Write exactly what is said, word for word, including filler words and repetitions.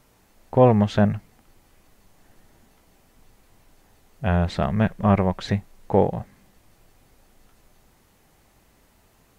kolmosen. Ää, saamme arvoksi k.